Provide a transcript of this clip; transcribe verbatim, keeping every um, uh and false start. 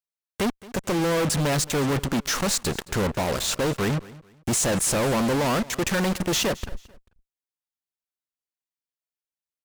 think that the Lord's master were to be trusted to abolish slavery. He said so on the launch returning to the ship.